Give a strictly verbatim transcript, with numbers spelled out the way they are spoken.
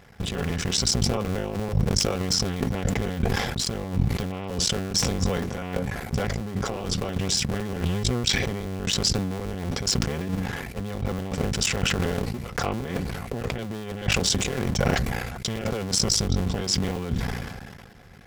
Majority if your system's not available, it's obviously not good. So denial of service, things like that, that can be caused by just regular users hitting your system more than anticipated, and you don't have enough infrastructure to accommodate, or it can be an actual security attack. So you have to have the systems in place to be able to